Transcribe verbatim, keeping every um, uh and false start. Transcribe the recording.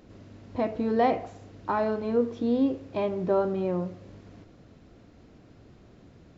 Papulex Ionil T and Dermale